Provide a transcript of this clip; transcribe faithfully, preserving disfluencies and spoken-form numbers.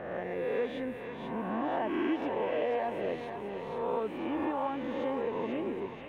If you want to change the community,